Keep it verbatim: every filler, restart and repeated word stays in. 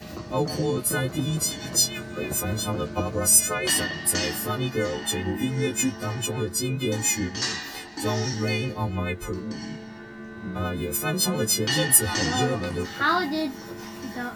包括在第一集被翻唱的 Barbra Streisand 在 Funny Girl 这部音乐剧当中的经典曲目 Don't Rain on My Parade， 啊，也翻唱了前阵子很热门的。How did the